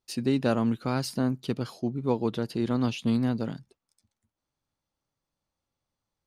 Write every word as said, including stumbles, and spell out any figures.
رسیده‌ای در آمریکا هستند که به خوبی با قدرت ایران آشنایی ندارند.